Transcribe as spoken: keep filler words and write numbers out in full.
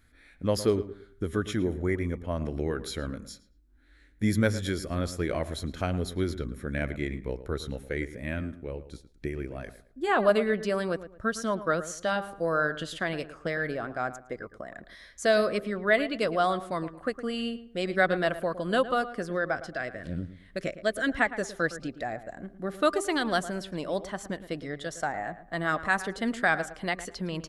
and also the virtue of waiting upon the Lord sermons. These messages honestly offer some timeless wisdom for navigating both personal faith and, well, just daily life. Yeah, whether you're dealing with personal growth stuff or just trying to get clarity on God's bigger plan. So if you're ready to get well-informed quickly, maybe grab a metaphorical notebook because we're about to dive in. Mm-hmm. Okay, let's unpack this first deep dive then. We're focusing on lessons from the Old Testament figure Josiah and how Pastor Tim Travis connects it to maintaining